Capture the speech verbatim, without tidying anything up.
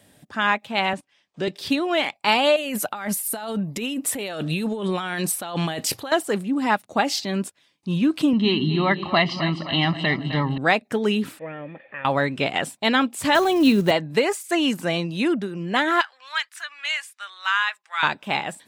podcast. The Q and A's are so detailed. You will learn so much. Plus, if you have questions, you can get your questions answered directly from our guests. And I'm telling you that this season, you do not want to miss the live broadcast.